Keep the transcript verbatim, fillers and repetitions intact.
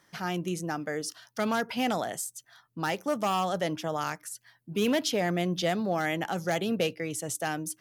behind these numbers from our panelists, Mike Laval of Intralox, B I M A Chairman Jim Warren of Reading Bakery Systems,